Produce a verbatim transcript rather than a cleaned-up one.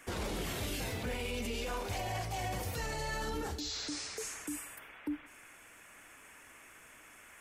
Radio F M.